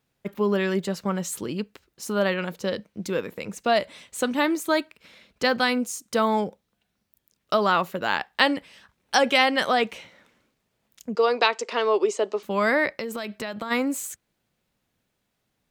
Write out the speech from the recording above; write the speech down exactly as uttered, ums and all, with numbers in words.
like will literally just want to sleep so that I don't have to do other things. But sometimes like deadlines don't allow for that. And again, like going back to kind of what we said before is like deadlines